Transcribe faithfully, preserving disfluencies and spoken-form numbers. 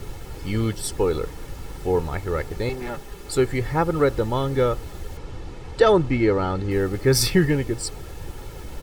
Huge spoiler for My Hero Academia. So if you haven't read the manga, don't be around here because you're gonna get